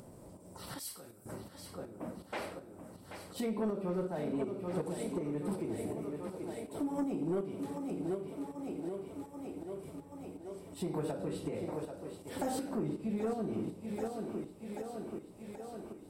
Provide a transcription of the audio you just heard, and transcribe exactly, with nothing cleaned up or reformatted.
確かに確かに信仰の共同体に属している時に共に祈り信仰者として正しく生きるように